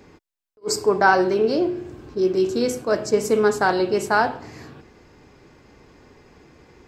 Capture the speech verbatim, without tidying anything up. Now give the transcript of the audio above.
उसको डाल देंगे। ये देखिए इसको अच्छे से मसाले के साथ